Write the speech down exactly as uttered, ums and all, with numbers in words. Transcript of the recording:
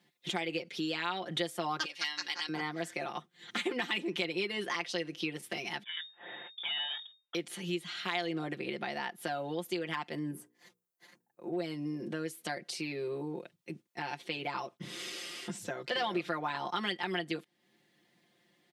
to try to get pee out just so I'll give him an M and M or Skittle. I'm not even kidding. It is actually the cutest thing ever. It's he's highly motivated by that. So we'll see what happens when those start to uh, fade out. So cute. But that won't be for a while. I'm gonna I'm gonna do it.